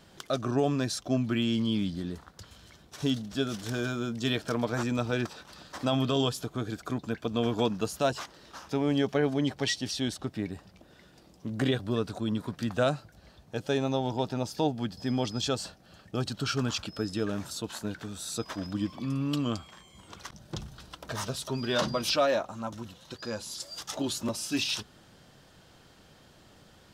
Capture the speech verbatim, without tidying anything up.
огромной скумбрии не видели. И этот, этот директор магазина говорит, нам удалось такой, говорит, крупный под Новый год достать, то мы у, нее, у них почти все искупили. Грех было такую не купить, да? Это и на Новый год, и на стол будет, и можно сейчас, давайте тушеночки поделаем в собственной соку, будет. Когда скумбрия большая, она будет такая вкус насыщенная.